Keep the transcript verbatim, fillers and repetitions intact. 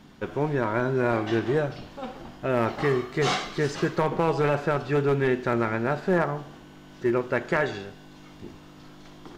Il n'y a rien à me dire. Alors, qu'est-ce que t'en penses de l'affaire Dieudonné? T'en as rien à faire. Hein. T'es dans ta cage.